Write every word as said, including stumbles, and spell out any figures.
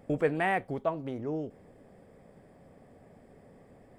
กูเป็นแม่กูต้องมีลูก